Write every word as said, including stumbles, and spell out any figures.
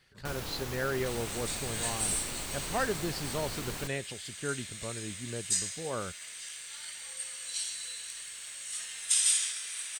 kind of scenario of what's going on. And part of this is also the financial security component, as you mentioned before.